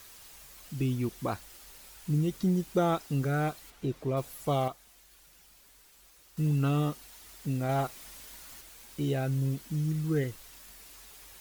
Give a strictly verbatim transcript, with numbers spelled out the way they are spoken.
beyokpa. Ninye kinyikpa nga ekulafa una nga eyanu ilue.